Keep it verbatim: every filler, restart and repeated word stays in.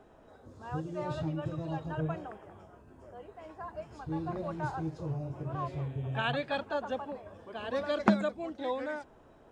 मायावती त्यावेळेला निवडणूक लढणार पण नव्हत्या, तरी त्यांचा एक मताचा कोटा असतो. कार्यकर्ता जपून कार्यकर्ते जपून ठेवणं